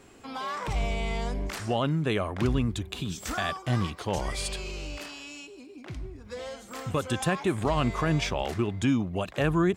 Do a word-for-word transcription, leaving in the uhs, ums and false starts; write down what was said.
One they are willing to keep at any cost. But Detective Ron Crenshaw will do whatever it